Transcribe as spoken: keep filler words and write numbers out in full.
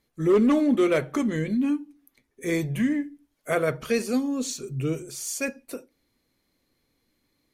Le nom de la commune est dû à la présence de sept